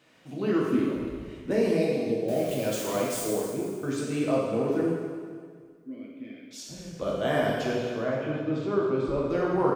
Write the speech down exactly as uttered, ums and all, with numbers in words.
Learfield. They handle the broadcast rights for University of Northern Broadcast. But that just scratches the surface of their work.